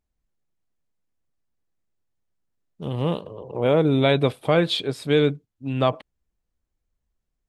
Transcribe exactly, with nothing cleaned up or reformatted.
Mhm. Ja, leider falsch. Es wäre Nap.